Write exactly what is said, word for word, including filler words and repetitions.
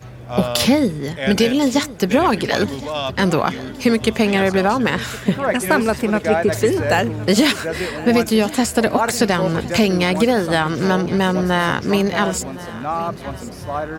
Okej, okay. Men det är väl en jättebra grej ändå. Hur mycket pengar du blev av med? Jag samlat till något riktigt fint där. Ja, men vet du, jag testade också den pengagrejen. Men, men min äldsta...